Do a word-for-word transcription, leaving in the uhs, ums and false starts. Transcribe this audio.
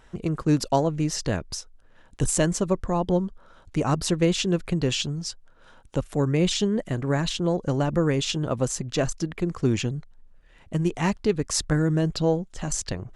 includes all of these steps: the sense of a problem, the observation of conditions, the formation and rational elaboration of a suggested conclusion, and the active experimental testing.